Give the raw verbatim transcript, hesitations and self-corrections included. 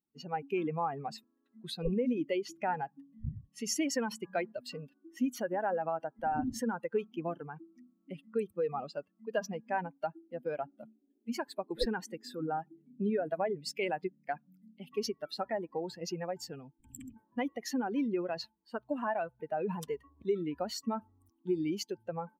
ja sa Mykeeli maailmas, kus on neliteist käänet, siis see sõnastik aitab sind. Siit saad järele vaadata sõnade kõiki vorme ehk kõik võimalused, kuidas neid käänata ja pöörata. Lisaks pakub sõnastik sulle nii-öelda valmis keeletükke ehk esitab sageli koos esinevaid sõnu. Näiteks sõna lill juures saad kohe ära õppida ühendid lilli kastma, lilli istutama